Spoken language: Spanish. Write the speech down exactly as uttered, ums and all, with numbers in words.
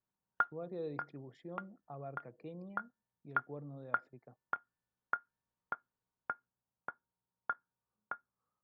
Su área de distribución abarca Kenia y el Cuerno de África.